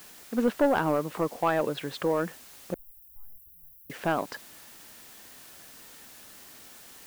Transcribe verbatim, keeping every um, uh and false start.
It was a full hour before quiet was restored, but it was a quiet that might be felt.